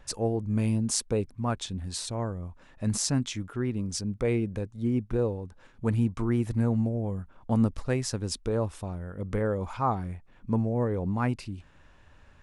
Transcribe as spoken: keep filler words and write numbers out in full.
The old man spake much in his sorrow, and sent you greetings, and bade that ye build, when he breathed no more, on the place of his balefire a barrow high, memorial mighty.